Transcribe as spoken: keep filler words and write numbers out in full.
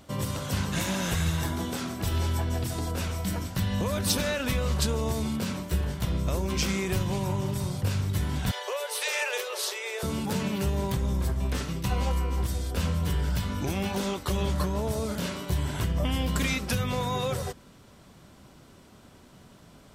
Otwierli il dom a un giravol, otwierli il sì un buon no, un vol col cor, un crit d'amor.